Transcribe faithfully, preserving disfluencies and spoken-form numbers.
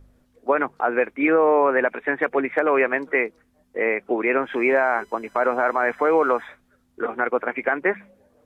Bueno, advertido de la presencia policial, obviamente eh, cubrieron su vida con disparos de arma de fuego los, los narcotraficantes.